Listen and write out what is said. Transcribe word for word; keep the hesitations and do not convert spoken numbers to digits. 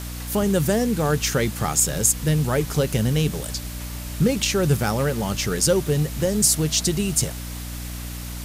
Find the Vanguard tray process, then right-click and enable it. Make sure the Valorant launcher is open, then switch to Detail.